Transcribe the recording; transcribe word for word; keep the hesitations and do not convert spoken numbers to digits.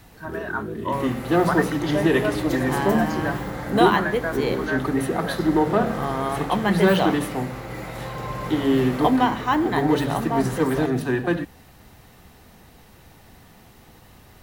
était bien sensibilisé à la question des estans. 너 안 됐지? Je ne connaissais absolument pas 어, cet usage de l'estan. Et donc, 엄마 한은 안 moi j'ai testé mes essais, je ne savais pas du tout.